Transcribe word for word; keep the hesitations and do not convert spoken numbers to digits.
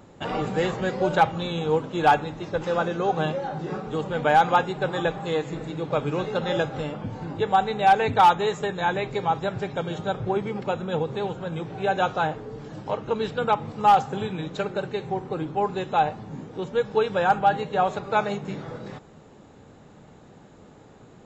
इस देश में कुछ अपनी वोट की राजनीति करने वाले लोग हैं जो उसमें बयानबाजी करने लगते हैं, ऐसी चीजों का विरोध करने लगते हैं। ये माननीय न्यायालय का आदेश है, न्यायालय के माध्यम से कमिश्नर कोई भी मुकदमे होते हैं उसमें नियुक्त किया जाता है और कमिश्नर अपना स्थलीय निरीक्षण करके कोर्ट को रिपोर्ट देता है, तो उसमें कोई बयानबाजी की आवश्यकता नहीं थी।